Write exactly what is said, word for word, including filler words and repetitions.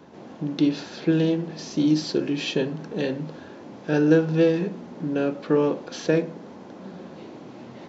Difflam C Solution and Aleve Naproxen